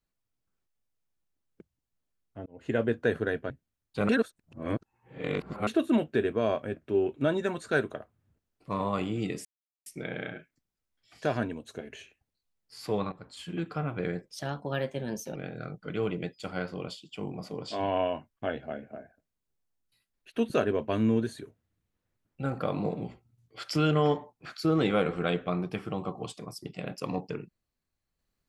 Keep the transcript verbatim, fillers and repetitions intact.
あの、平べったいフライパン。じゃな、ゲロス、うんえー、一つ持ってれば、えっと、何にでも使えるから。ああ、いいですね。チャーハンにも使えるし。そう、なんか中華鍋めっちゃ憧れてるんですよね。なんか料理めっちゃ早そうだし、超うまそうだし。ああ、はいはいはい。一つあれば万能ですよ。なんかもう、普通の、普通のいわゆるフライパンでテフロン加工してますみたいなやつは持ってる。